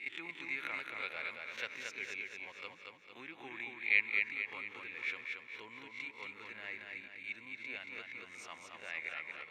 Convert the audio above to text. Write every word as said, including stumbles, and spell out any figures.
ഏറ്റവും പുതിയ കണക്ക് പ്രകാരം ഛത്തീസ്ഗഡിൽ മൊത്തം ഒരു കോടി എൺപത്തി ഒൻപത് ലക്ഷം തൊണ്ണൂറ്റി ഒൻപതിനായിരത്തി ഇരുന്നൂറ്റി അൻപത്തി ഒന്ന് സമ്മതിദായകരാണുള്ളത്.